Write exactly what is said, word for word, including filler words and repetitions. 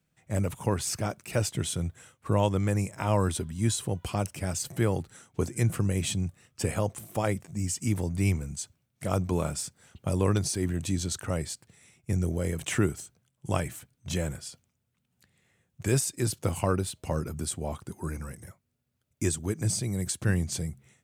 And of course, Scott Kesterson for all the many hours of useful podcasts filled with information to help fight these evil demons. God bless my Lord and Savior Jesus Christ in the way of truth. Life, Janice. This is the hardest part of this walk that we're in right now, is witnessing and experiencing